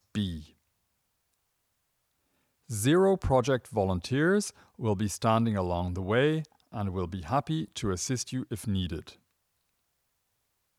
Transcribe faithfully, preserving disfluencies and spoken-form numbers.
B. Zero project volunteers will be standing along the way and will be happy to assist you if needed.